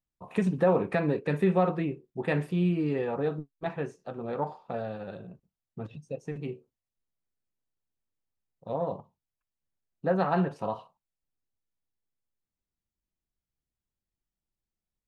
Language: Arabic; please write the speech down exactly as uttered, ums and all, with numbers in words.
كسب الدوري. كان كان في فاردي، وكان في رياض محرز قبل ما يروح آه، مانشستر سيتي. اه، لا زعلني بصراحه.